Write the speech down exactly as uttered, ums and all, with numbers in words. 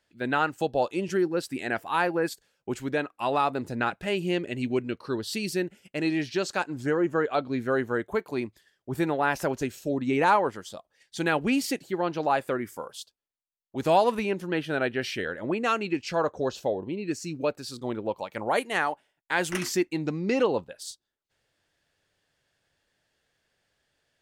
the non-football injury list, the N F I list, which would then allow them to not pay him and he wouldn't accrue a season. And it has just gotten very, very ugly very, very quickly within the last, I would say, forty-eight hours or so. So now we sit here on July thirty-first with all of the information that I just shared, and we now need to chart a course forward. We need to see what this is going to look like. And right now, as we sit in the middle of this,